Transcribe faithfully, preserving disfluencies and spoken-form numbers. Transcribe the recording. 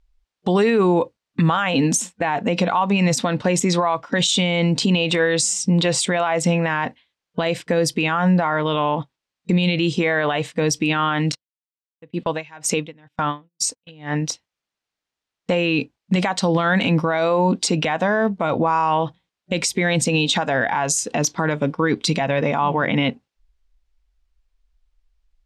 blue minds that they could all be in this one place. These were all Christian teenagers, and just realizing that life goes beyond our little community here. Life goes beyond the people they have saved in their phones. And they they got to learn and grow together, but while experiencing each other as as part of a group together, they all were in it